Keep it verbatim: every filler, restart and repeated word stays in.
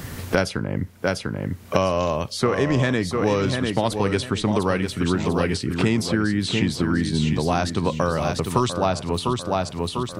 That's her name. That's her name. Uh, so Amy Hennig so was Amy Hennig responsible, was I guess, for some of the writings for the original Legacy of Kain series. She's the reason the Last of Us, or uh, the first Last of Us, first Last of Us, first.